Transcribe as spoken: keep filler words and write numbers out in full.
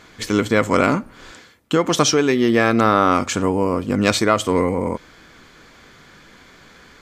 τελευταία φορά, και όπως θα σου έλεγε για ένα, ξέρω εγώ, για μια σειρά στο